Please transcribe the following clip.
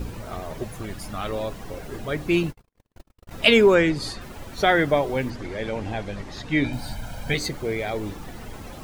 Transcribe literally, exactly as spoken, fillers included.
Uh, hopefully it's not off, but it might be. Anyways, sorry about Wednesday. I don't have an excuse. Basically, I was